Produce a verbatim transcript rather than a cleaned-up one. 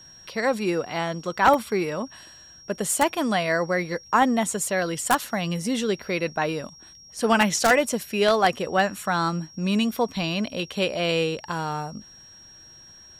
care of you and look out for you. But the second layer, where you're unnecessarily suffering, is usually created by you. So when I started to feel like it went from meaningful pain, aka um,